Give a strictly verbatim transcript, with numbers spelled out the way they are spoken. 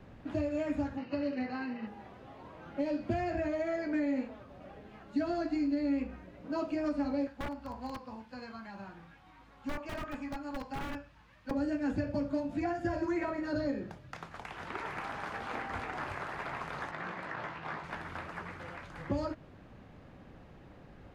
De esa que ustedes me dan. El P R M, yo, Ginette, no quiero saber cuántos votos ustedes van a dar. Yo quiero que si van a votar, lo vayan a hacer por confianza en Luis Abinader. Por